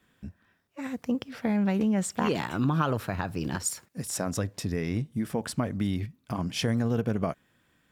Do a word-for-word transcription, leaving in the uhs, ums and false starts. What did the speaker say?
Yeah, thank you for inviting us back. Yeah, mahalo for having us. It sounds like today you folks might be um, sharing a little bit about